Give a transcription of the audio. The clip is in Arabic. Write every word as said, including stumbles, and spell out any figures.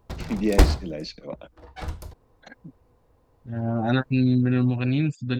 دي عشق العشق بقى. آه، انا من المغنيين المفضلين